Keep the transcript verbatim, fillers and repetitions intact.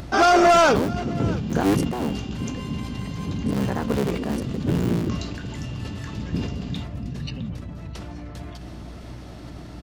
Gak ngasih tahu. Sebentar aku udah dikasih.